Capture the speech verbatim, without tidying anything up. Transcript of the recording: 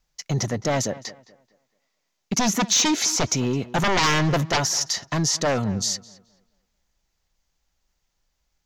into the desert. It is the chief city of a land of dust and stones.